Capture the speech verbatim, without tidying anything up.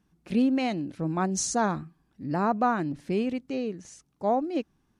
krimen, romansa, laban, fairy tales, comic,